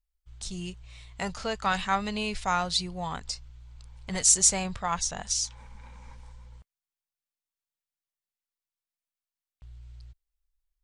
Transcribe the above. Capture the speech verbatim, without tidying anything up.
key and click on how many files you want, and it's the same process.